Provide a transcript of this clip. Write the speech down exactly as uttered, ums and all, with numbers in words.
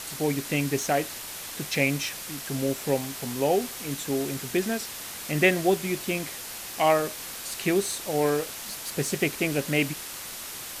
before you think decide to change, to move from, from law into, into business? And then what do you think are skills or specific things that maybe